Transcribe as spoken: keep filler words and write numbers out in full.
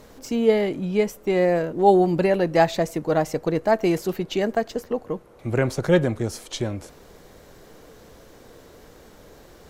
Ție este o umbrelă de a-și asigura securitatea? E suficient acest lucru? Vrem să credem că e suficient.